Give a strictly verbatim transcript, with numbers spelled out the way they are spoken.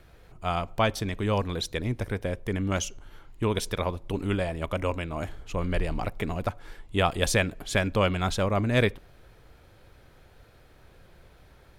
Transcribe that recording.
ää, paitsi niin kuin journalistien integriteettiin, niin myös julkisesti rahoitettuun Yleen, joka dominoi Suomen mediamarkkinoita, ja, ja sen, sen toiminnan seuraaminen eri